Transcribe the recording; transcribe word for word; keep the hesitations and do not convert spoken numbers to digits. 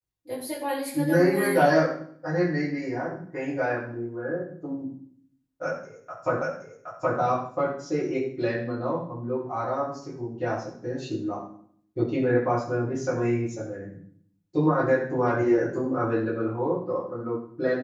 जब से कॉलेज खत्म नहीं हुआ मैं है। गायब, अरे नहीं नहीं यार, कहीं गायब नहीं हुआ है तुम। अ, फटा फटाफट से एक प्लान बनाओ, हम लोग आराम से घूम के आ सकते हैं शिमला, क्योंकि मेरे पास में अभी समय ही समय है। तुम अगर तुम्हारी तुम अवेलेबल हो तो अपन लोग प्लान